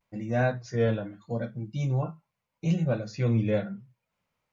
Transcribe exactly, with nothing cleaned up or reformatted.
finalidad sea la mejora continua es la evaluación y learning.